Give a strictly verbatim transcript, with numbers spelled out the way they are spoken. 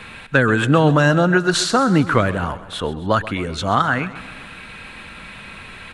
"There is no man under the sun," he cried out, "so lucky as I."